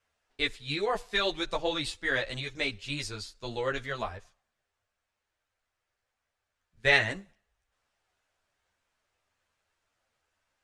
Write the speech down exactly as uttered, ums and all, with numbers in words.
If you are filled with the Holy Spirit and you've made Jesus the Lord of your life, then